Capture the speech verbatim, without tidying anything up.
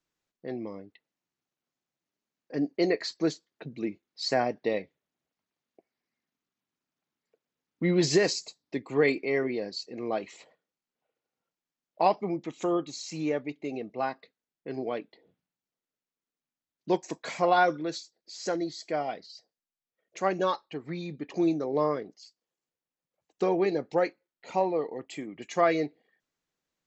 in mind. An inexplicably sad day. We resist the gray areas in life. Often we prefer to see everything in black and white. Look for cloudless, sunny skies. Try not to read between the lines. Throw in a bright color or two to try and